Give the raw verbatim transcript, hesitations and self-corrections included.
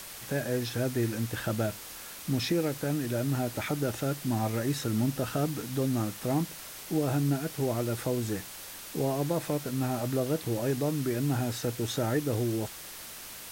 نتائج هذه الانتخابات، مشيرة إلى أنها تحدثت مع الرئيس المنتخب دونالد ترامب وهنأته على فوزه، وأضافت أنها أبلغته أيضا بأنها ستساعده